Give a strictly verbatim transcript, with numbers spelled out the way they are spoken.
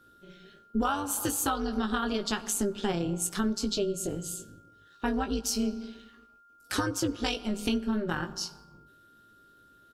Whilst the song of Mahalia Jackson plays, Come to Jesus, I want you to contemplate and think on that.